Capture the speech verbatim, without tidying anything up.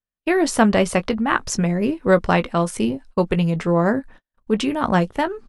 "Here are some dissected maps, Mary," replied Elsie, opening a drawer. "Would you not like them?"